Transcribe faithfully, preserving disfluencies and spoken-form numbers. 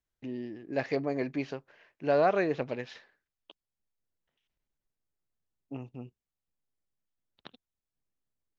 el- la gema en el piso. La agarra y desaparece. Ujú.